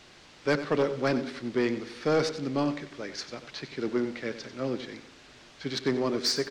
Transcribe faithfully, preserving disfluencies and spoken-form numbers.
Their product went from being the first in the marketplace for that particular wound care technology to just being one of six